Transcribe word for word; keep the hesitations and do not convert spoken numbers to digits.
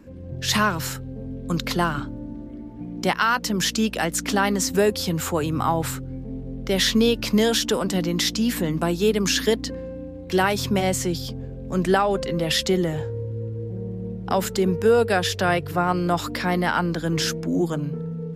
scharf und klar. Der Atem stieg als kleines Wölkchen vor ihm auf. Der Schnee knirschte unter den Stiefeln bei jedem Schritt, gleichmäßig und laut in der Stille. Auf dem Bürgersteig waren noch keine anderen Spuren.